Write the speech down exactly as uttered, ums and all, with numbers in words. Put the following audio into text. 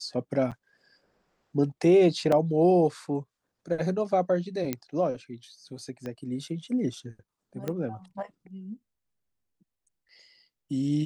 só para manter, tirar o mofo, para renovar a parte de dentro. Lógico, gente, se você quiser que lixe, a gente lixa, não tem problema. E